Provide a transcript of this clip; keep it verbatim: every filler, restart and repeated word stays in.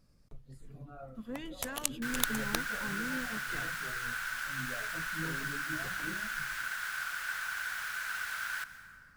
Rue Georges Murian au numéro quatre.